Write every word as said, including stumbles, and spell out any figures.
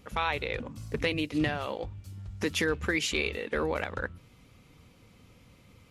if I do, that they need to know that you're appreciated or whatever.